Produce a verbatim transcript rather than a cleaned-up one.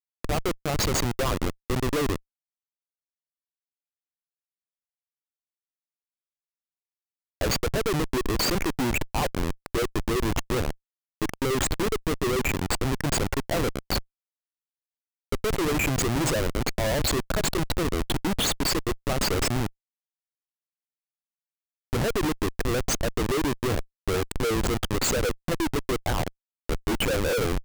Proper processing value in the rating. As the heavy liquid is centrifuged outward toward the graded spring, it flows through the perforations in the concentric elements. The perforations in these elements are also custom tailored to each specific process need. The heavy liquid collects at the rated rim, where it flows into a set of heavy liquid out, H L O,